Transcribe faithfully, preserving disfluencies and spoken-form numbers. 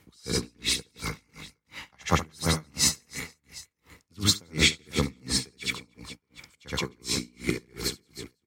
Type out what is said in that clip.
Kızmıştır. Şartlar istedi. Zůstali ještě v tom městečku. V Čakovicích, kde